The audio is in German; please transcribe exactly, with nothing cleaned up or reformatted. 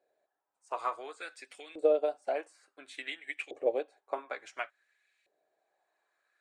Saccharose, Zitronensäure, Salz und Chilinhydrochlorid kommen bei Geschmack